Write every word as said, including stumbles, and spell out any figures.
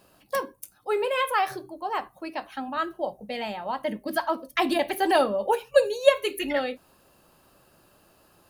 แต่อุ้ยไม่แน่ใจคือกูก็แบบคุยกับทางบ้านผัวกูไปแล้วว่าแต่เดี๋ยวกูจะเอาไอเดียไปเสนออุ้ยมึงนี่เยี่ยมจริงๆเลย